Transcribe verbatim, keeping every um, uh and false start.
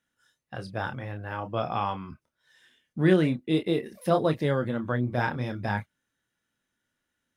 as Batman now, but um, really, it, it felt like they were going to bring Batman back